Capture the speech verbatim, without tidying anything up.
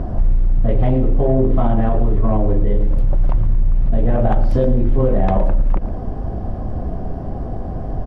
They came to the pool to find out what was wrong with it. They got about seventy foot out.